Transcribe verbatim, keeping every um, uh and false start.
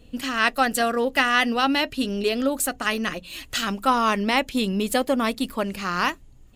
ค่ะก่อนจะรู้กันว่าแม่ผิงเลี้ยงลูกสไตล์ไหนถามก่อนแม่ผิงมีเจ้าตัวน้อยกี่คนคะ